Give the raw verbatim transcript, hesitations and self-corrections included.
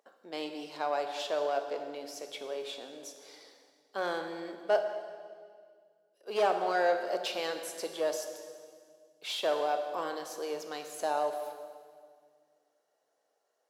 maybe how I show up in new situations. Um, but yeah, more of a chance to just show up honestly as myself.